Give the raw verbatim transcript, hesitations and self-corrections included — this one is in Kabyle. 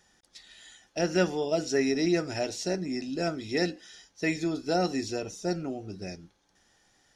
Adabu azzayri amhersan yella mgal tegduda d yizerfan n umdan.